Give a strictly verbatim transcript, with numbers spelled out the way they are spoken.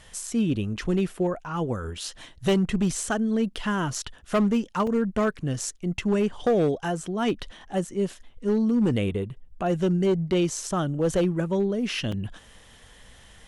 exceeding twenty-four hours, then to be suddenly cast from the outer darkness into a hole as light as if illuminated by the midday sun was a revelation.